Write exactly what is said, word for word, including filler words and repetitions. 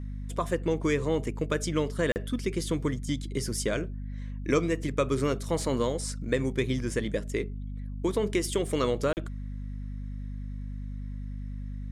parfaitement cohérentes et compatibles entre elles à toutes les questions politiques et sociales. L'homme n'a-t-il pas besoin de transcendance, même au péril de sa liberté? Autant de questions fondamentales